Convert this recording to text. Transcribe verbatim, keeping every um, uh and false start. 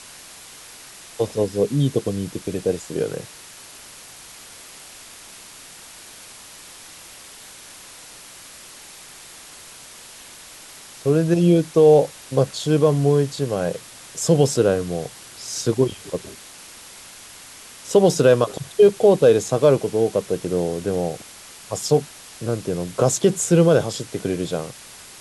そうそうそう、いいとこにいてくれたりするよね。それで言うと、まあ中盤もう一枚、ソボスライもすごい良かった。ソボスライ、まあ途中交代で下がること多かったけど、でも、まあ、そ、なんていうの、ガス欠するまで走ってくれるじゃん。